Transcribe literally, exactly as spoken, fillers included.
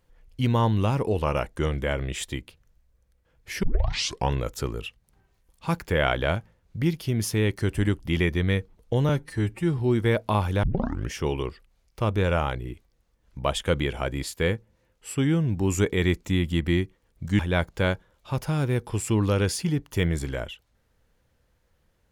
imamlar olarak göndermiştik. Şu anlatılır. Hak Teâlâ, bir kimseye kötülük diledi mi, ona kötü huy ve ahlak vermiş olur. Taberani. Başka bir hadiste, suyun buzu erittiği gibi, ahlakta hata ve kusurları silip temizler.